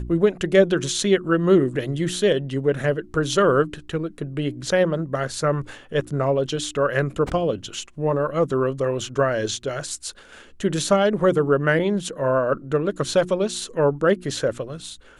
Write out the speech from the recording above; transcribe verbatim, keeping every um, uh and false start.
We went together to see it removed, and you said you would have it preserved till it could be examined by some ethnologist or anthropologist, one or other of those dryasdusts, to decide whether remains are dolichocephalus or brachycephalus,